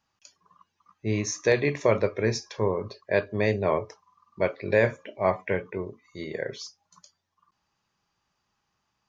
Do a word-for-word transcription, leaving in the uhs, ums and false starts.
He studied for the priesthood at Maynooth, but left after two years.